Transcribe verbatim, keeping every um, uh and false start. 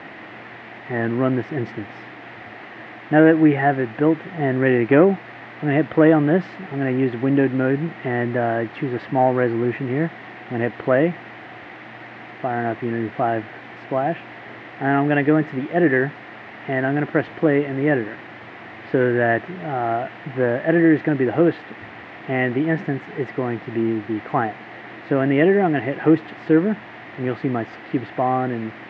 and run this instance. Now that we have it built and ready to go, I'm going to hit play on this. I'm going to use windowed mode and uh, choose a small resolution here. I'm going to hit play, firing up Unity five Splash, and I'm going to go into the editor and I'm going to press play in the editor, so that uh, the editor is going to be the host and the instance is going to be the client. So in the editor I'm going to hit host server, and you'll see my cube spawn and